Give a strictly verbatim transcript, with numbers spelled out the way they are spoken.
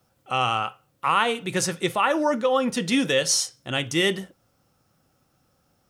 Uh, I, because if, if I were going to do this, and I did